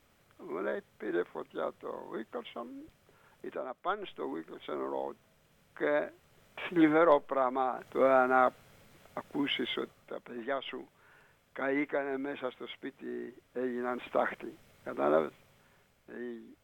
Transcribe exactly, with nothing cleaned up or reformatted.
Volevo più fotiato Wilkerson, e da una pan sto Wilkerson che si liberò prima, tu una accusi sotto per gli asu, che i che ne messa sto spiti e in anstacti. Cadana e